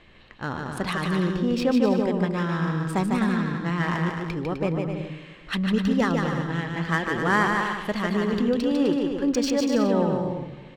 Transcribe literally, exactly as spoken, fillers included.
สถานีที่เชื่อมโยงกันมานานแสนนานนะคะอันนี้ถือว่าเป็นพันธมิตรที่ยาวนานมากนะคะหรือว่าสถานีวิทยุที่เพิ่งจะเชื่อมโยง